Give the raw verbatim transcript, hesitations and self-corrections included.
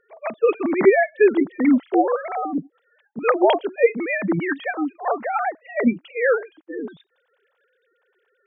on social media activity too for um, the Walter Payton Man of the Year challenge. Our guy Teddy Karras is